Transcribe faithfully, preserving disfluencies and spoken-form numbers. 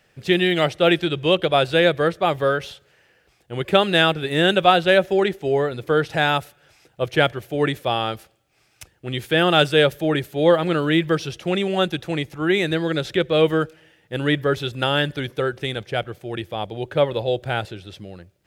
Continuing our study through the book of Isaiah verse by verse, and we come now to the end of Isaiah forty-four and the first half of chapter forty-five. When you found Isaiah forty-four, I'm going to read verses twenty-one through twenty-three, and then we're going to skip over and read verses nine through thirteen of chapter forty-five, but we'll cover the whole passage this morning.